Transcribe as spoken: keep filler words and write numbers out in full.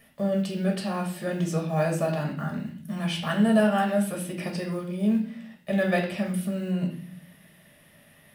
und die Mütter führen diese Häuser dann an. Und das Spannende daran ist, dass die Kategorien in den Wettkämpfen